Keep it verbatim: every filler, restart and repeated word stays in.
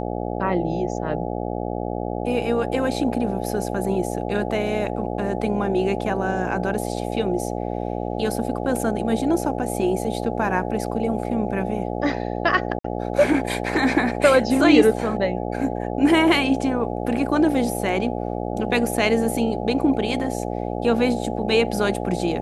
tá ali, sabe? Eu, eu, eu acho incrível pessoas que fazem isso. Eu até eu tenho uma amiga que ela adora assistir filmes. E eu só fico pensando, imagina só a paciência de tu parar pra escolher um filme pra ver. Eu admiro também. Né? E, tipo, porque quando eu vejo série, eu pego séries assim, bem compridas, e eu vejo, tipo, meio episódio por dia.